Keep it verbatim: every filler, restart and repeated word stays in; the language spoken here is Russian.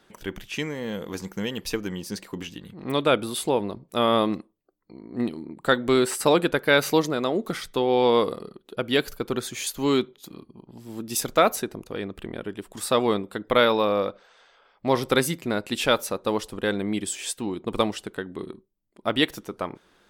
некоторые причины возникновения псевдомедицинских убеждений. Ну да, безусловно. Как бы социология такая сложная наука, что объект, который существует в диссертации там, твоей, например, или в курсовой, он, как правило, может разительно отличаться от того, что в реальном мире существует. Ну, потому что как бы объект — это там